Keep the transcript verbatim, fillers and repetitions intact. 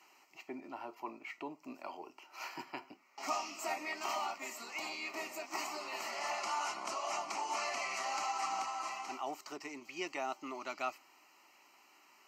Ich bin innerhalb von Stunden erholt. Komm, zeig mir noch ein bisschen, ich will's ein bisschen in An Auftritte in Biergärten oder gar